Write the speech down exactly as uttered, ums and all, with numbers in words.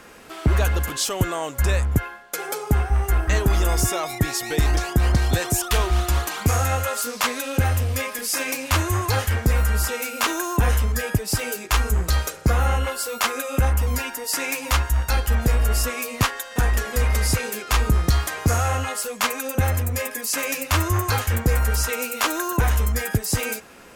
We got the Patron on deck, and we on South Beach, baby. Let's go. My love so good, I can make her say, ooh, I can make her say, ooh, I can make her say, ooh. My love so good, I can make her say, I can make her say, I can make her say, ooh. My love so good, I can make her say, ooh, I can make her say, ooh, I can make her say.